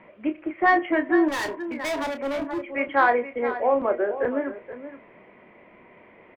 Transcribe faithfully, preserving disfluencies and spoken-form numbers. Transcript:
bitkisel çözümle bize hani bunun hiçbir çaresinin olmadığı, ömür